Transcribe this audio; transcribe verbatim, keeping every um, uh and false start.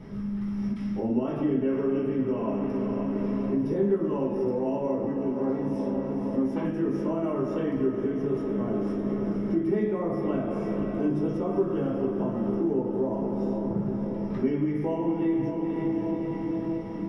Almighty and ever-living God, in tender love for all our human race, you sent your Son, our Savior, Jesus Christ, to take our flesh and to suffer death upon a cruel cross. May we follow the angel